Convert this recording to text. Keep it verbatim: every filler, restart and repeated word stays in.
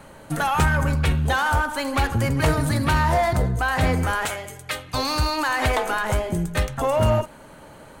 floor with nothing but the blues in my head, my head, my head, mm, my head, my head. Oh.